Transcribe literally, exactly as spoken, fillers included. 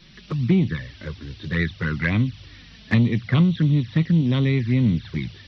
Bizet opens today's programme, and it comes from his second L'Arlésienne suite.